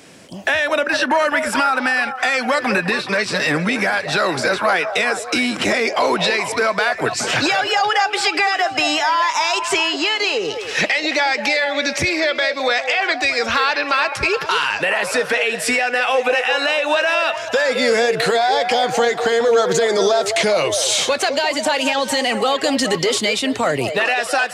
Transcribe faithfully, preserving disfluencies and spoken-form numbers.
Hey, what up? This your boy, Ricky Smiley, man. Hey, welcome to Dish Nation, and we got jokes. That's right, S E K O J spelled backwards. Yo, yo, what up? It's your girl, the B R A T U D. And you got Gary with the T here, baby, where everything is hot in my teapot. Now that's it for A T L. Now over to L A. What up? Thank you, Head Crack. I'm Frank Kramer, representing the left coast. What's up, guys? It's Heidi Hamilton, and welcome to the Dish Nation party. Now that's